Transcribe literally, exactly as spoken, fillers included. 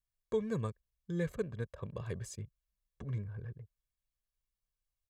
ꯄꯨꯝꯅꯃꯛ ꯂꯦꯞꯍꯟꯗꯨꯅ ꯊꯝꯕ ꯍꯥꯏꯕꯁꯤ ꯄꯨꯛꯅꯤꯡ ꯍꯟꯍꯜꯂꯤ꯫